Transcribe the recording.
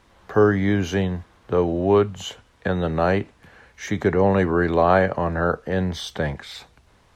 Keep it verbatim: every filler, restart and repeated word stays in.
Per using the woods in the night, she could only rely on her instincts.